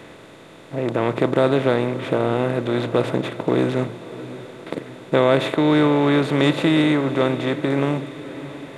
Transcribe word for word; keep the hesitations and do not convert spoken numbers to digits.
Aí dá uma quebrada já, hein? Já reduz bastante coisa. Eu acho que o Will Smith e o Johnny Depp não